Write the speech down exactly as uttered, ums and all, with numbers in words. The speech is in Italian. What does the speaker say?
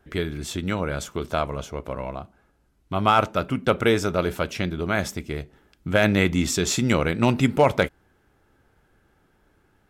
ai piedi del Signore e ascoltava la sua parola. Ma Marta, tutta presa dalle faccende domestiche, venne e disse: Signore, non ti importa